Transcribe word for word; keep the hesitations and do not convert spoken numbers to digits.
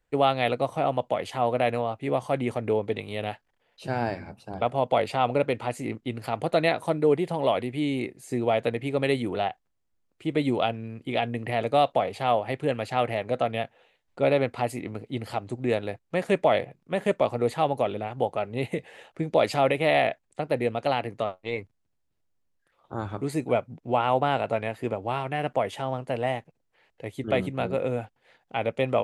พี่ว่าไงแล้วก็ค่อยเอามาปล่อยเช่าก็ได้นะว่าพี่ว่าข้อดีคอนโดมันเป็นอย่างเงี้ยนะใช่ครับใช่แล้วพอปล่อยเช่ามันก็จะเป็น passive income เพราะตอนเนี้ยคอนโดที่ทองหล่อที่พี่ซื้อไว้ตอนนี้พี่ก็ไม่ได้อยู่แล้วพี่ไปอยู่อันอีกอันหนึ่งแทนแล้วก็ปล่อยเช่าให้เพื่อนมาเช่าแทนก็ตอนเนี้ยก็ได้เป็น passive income ทุกเดือนเลยไม่เคยปล่อยไม่เคยปล่อยคอนโดเช่ามาก่อนเลยนะบอกก่อนนี่เพิ่งปล่อยเช่าได้แค่ตั้งแต่เดือนมกราถึงตอนนี้เองอ่าครับรู้สึกแบบว้าวมากอะตอนเนี้ยคือแบบว้าวน่าจะปล่อยเช่ามาตั้งแต่แรกแต่คิดอืไปคิดมาก็เออมอาจจะเป็นแบบ